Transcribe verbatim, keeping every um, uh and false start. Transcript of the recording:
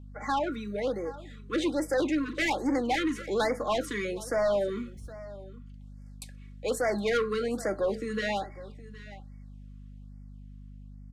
however you want it. Once you get surgery with that, even that is life altering. So it's like you're willing to go through that.